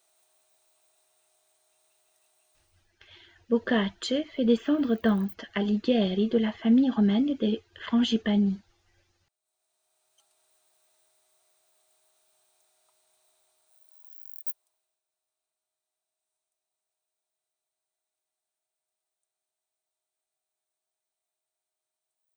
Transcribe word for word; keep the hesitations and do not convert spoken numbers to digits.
Boccace fait descendre Dante Alighieri de la famille romaine des Frangipani.